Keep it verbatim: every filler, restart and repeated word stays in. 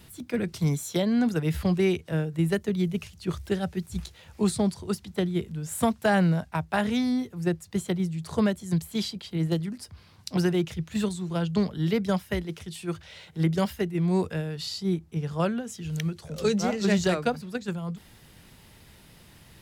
psychologue clinicienne. Vous avez fondé euh, des ateliers d'écriture thérapeutique au centre hospitalier de Sainte-Anne à Paris. Vous êtes spécialiste du traumatisme psychique chez les adultes. Vous avez écrit plusieurs ouvrages, dont Les bienfaits de l'écriture, Les bienfaits des mots euh, chez Erol, si je ne me trompe Odile pas. Odile Jacob. C'est pour ça que j'avais un doute.